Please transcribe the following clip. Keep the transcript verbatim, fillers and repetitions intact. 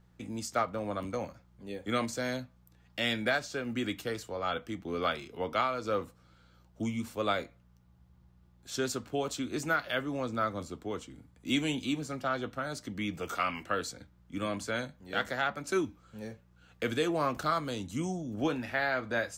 make me stop doing what I'm doing. Yeah. You know what I'm saying? And that shouldn't be the case for a lot of people. Like, regardless of who you feel like should support you, it's not, everyone's not going to support you. Even even sometimes your parents could be the common person. You know what I'm saying? Yeah. That could happen too. Yeah. If they weren't common, you wouldn't have that